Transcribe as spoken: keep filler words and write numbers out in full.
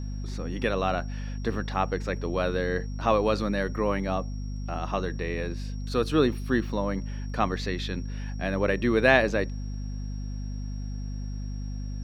So you get a lot of different topics like the weather, how it was when they were growing up, uh, how their day is. So it's really free-flowing conversation. And what I do with that is I